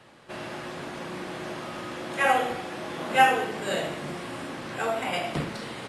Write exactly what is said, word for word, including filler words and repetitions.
That was, that was good. Okay.